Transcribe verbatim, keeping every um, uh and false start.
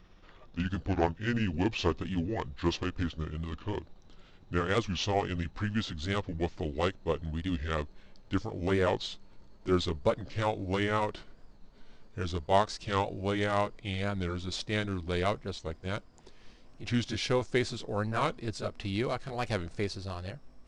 that you can put on any website that you want just by pasting it into the code. Now, as we saw in the previous example with the like button, we do have different layouts. There's a button count layout, there's a box count layout, and there's a standard layout just like that. You choose to show faces or not, it's up to you. I kind of like having faces on there.